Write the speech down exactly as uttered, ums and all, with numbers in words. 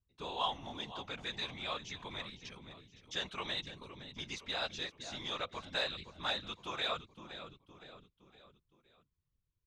Ha un momento per vedermi oggi pomeriggio. Centro medico. Mi dispiace, signora Portelli, ma il dottore oggi...